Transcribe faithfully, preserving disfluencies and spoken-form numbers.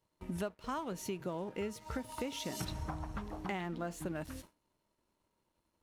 The policy goal is proficient, and less than a th-